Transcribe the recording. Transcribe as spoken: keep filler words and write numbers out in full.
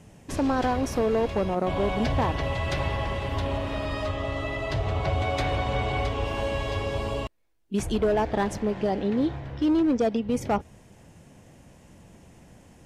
Semarang, Solo, Ponorogo, Blitar. Bis idola Transmigran ini kini menjadi bis favorit